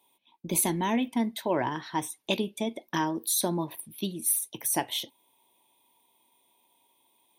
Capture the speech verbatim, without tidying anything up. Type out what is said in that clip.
The Samaritan Torah has edited out some of these exceptions.